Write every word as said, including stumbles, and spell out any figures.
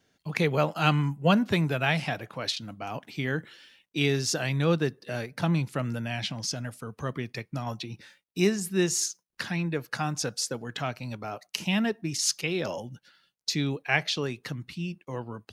Okay, well, um, one thing that I had a question about here is I know that uh, coming from the National Center for Appropriate Technology, is this kind of concepts that we're talking about, can it be scaled to actually compete or